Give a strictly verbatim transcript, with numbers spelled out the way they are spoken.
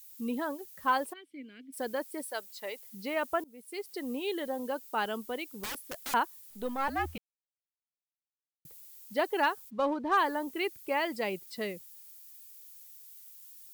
निहंग खालसा सेनाक सदस्यसभ छथि जे अपन विशिष्ट नील रङ्गक पारम्परिक वस्त्र आ दुमाला के जकरा बहुधा अलङ्कृत कयल जाइत छै।